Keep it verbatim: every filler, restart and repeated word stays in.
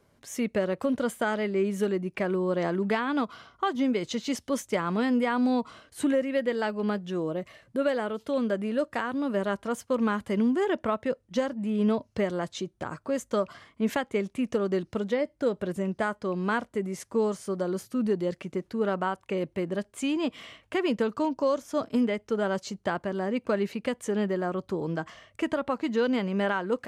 Sì, per contrastare le isole di calore a Lugano, oggi invece ci spostiamo e andiamo sulle rive del Lago Maggiore, dove la rotonda di Locarno verrà trasformata in un vero e proprio giardino per la città. Questo infatti è il titolo del progetto presentato martedì scorso dallo studio di architettura Bacche Pedrazzini, che ha vinto il concorso indetto dalla città per la riqualificazione della rotonda, che tra pochi giorni animerà Locarno